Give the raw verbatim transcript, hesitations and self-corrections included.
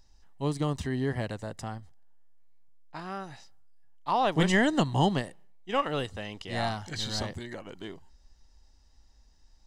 What was going through your head at that time? Uh, all I when you're in the moment, you don't really think. Yeah, yeah it's just right. something you got to do.